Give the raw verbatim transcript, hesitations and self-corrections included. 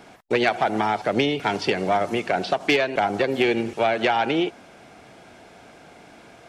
ระยะผ่านมาก็มีหางเสียงว่ามีการสับเปลี่ยนการยั่งยืนว่ายานี้